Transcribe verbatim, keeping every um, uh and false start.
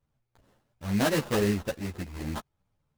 Another phrase that you could use